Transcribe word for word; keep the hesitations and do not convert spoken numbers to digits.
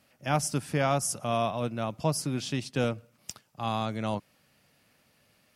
erste Vers äh, in der Apostelgeschichte, äh, genau.